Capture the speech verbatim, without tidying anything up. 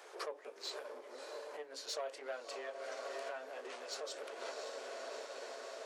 problems um, in the society around here and, and in this hospital.